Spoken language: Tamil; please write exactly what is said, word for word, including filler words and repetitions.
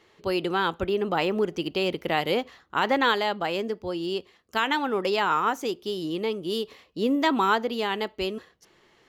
போயிடுவேன் அப்படின்னு பயமுறுத்திக்கிட்டே இருக்கிறாரு. அதனால் பயந்து போய் கணவனுடைய ஆசைக்கு இணங்கி இந்த மாதிரியான பெண்